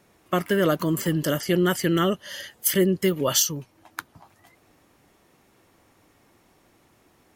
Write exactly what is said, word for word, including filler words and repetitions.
Parte de la Concentración Nacional Frente Guasú.